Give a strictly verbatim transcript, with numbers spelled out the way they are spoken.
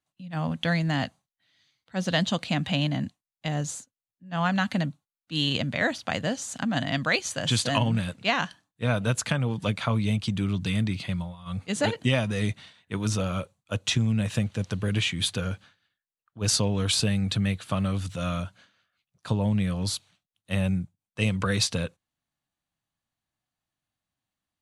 you know, during that presidential campaign, and as, no, I'm not going to be embarrassed by this. I'm going to embrace this. Just and, own it. Yeah. Yeah. That's kind of like how Yankee Doodle Dandy came along. Is it? Yeah. They, it was a, a tune, I think, that the British used to whistle or sing to make fun of the colonials, and they embraced it.